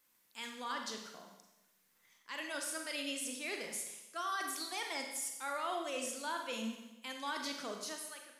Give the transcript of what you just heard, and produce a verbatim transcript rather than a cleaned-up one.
and logical. I don't know, somebody needs to hear this. God's limits are always loving and logical, just like a